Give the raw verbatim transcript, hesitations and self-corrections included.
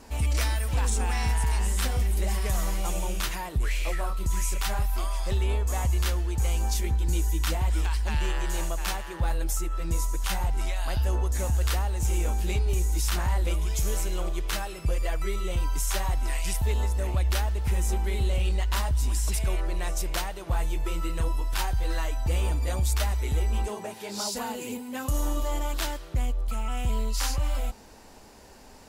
Let's go, I'm on pilot, a walking piece of profit. And everybody know it ain't tricking if you got it. I'm digging in my pocket while I'm sipping this Bacardi. Might throw a couple dollars here, plenty if you smile. Make you drizzle on your pilot, but I really ain't decided. Just feel as though I got it, cause it really ain't an object. I'm scoping out your body while you bending over, popping like damn, don't stop it. Let me go back in my wallet. So you know that I got that cash.